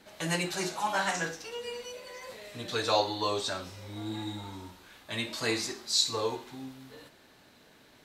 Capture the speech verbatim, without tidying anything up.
And then he plays all the high notes. And he plays all the low sounds. And he plays it slow.